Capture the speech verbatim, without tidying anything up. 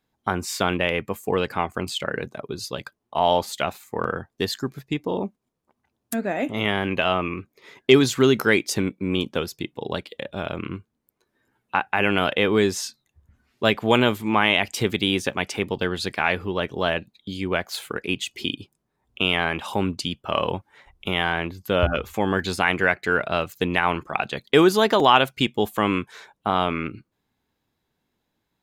on Sunday before the conference started that was like all stuff for this group of people. Okay. And um, it was really great to meet those people. Like, um, I, I don't know. It was like one of my activities at my table. There was a guy who like led U X for H P and Home Depot and the former design director of the Noun project. It was like a lot of people from um,